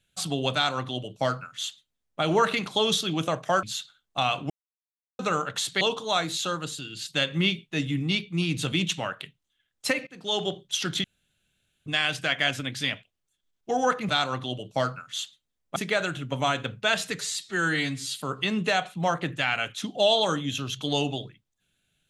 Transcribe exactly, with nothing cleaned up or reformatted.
possible without our global partners. By working closely with our partners, uh, we further expand localized services that meet the unique needs of each market. Take the global strategic NASDAQ as an example. We're working without our global partners together to provide the best experience for in-depth market data to all our users globally.